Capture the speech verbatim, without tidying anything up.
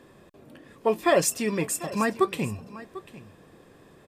Well, first you mixed up my booking.